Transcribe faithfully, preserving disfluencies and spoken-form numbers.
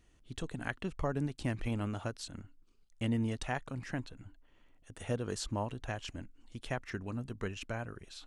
He took an active part in the campaign on the Hudson, and in the attack on Trenton, at the head of a small detachment, he captured one of the British batteries.